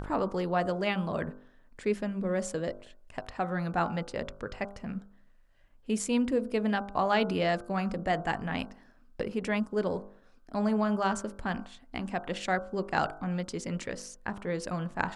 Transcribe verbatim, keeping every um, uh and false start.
probably why the landlord, Trifon Borisovich, kept hovering about Mitya to protect him. He seemed to have given up all idea of going to bed that night, but he drank little, only one glass of punch, and kept a sharp lookout on Mitya's interests after his own fashion.